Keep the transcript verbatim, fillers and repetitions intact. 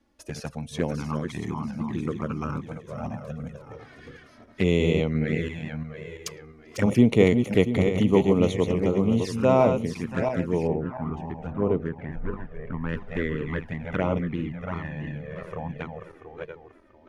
stessa funzione, no? Il, il grillo parlante fondamentalmente. E, è un film che, che è cattivo con la sua protagonista, è un film che è cattivo con lo spettatore perché lo mette, mette entrambi eh, a fronte a